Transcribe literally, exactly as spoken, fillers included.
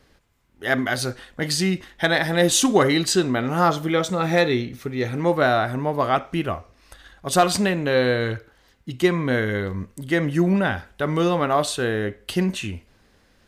Jamen, altså, man kan sige, han er, han er sur hele tiden, men han har selvfølgelig også noget at have det i, fordi han må være, han må være ret bitter. Og så er der sådan en, øh, igennem, øh, igennem Yuna, der møder man også øh, Kenji,